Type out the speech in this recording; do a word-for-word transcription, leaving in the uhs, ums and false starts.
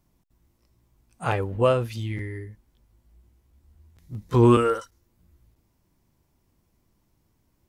I love you. Blah.